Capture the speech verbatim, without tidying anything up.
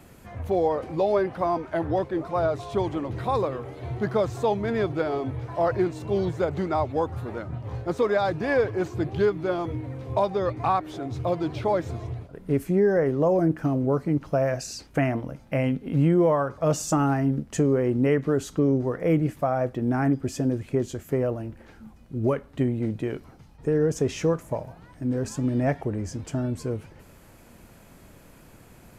for low-income and working-class children of color because so many of them are in schools that do not work for them. And so the idea is to give them other options, other choices. If you're a low-income working-class family and you are assigned to a neighborhood school where eighty-five to ninety percent of the kids are failing, what do you do? There is a shortfall and there's some inequities in terms of